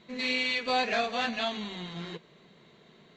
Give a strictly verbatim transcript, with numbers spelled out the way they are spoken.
ीवरवनम्